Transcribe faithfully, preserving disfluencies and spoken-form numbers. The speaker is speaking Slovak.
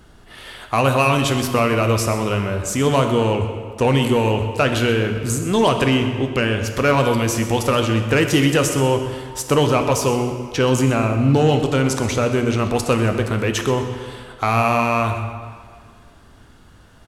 Ale hlavne, čo mi spravili radosť, samozrejme, Silva gól, Tony gól, takže z nula tri úplne s prehľadom sme si postrážili tretie víťazstvo z troch zápasov Chelsea na novom tottenhamskom štádione, že nám postavili na pekné béčko a